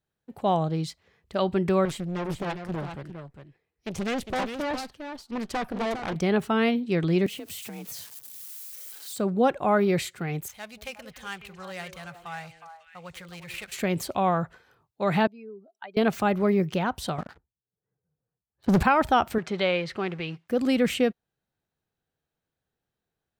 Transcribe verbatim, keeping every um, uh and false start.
qualities to open doors you've never thought could open. In today's podcast, I'm going to talk about identifying your leadership strengths. So what are your strengths? Have you taken the time to really identify uh, what your leadership strengths are? Or have you identified where your gaps are? So the power thought for today is going to be good leadership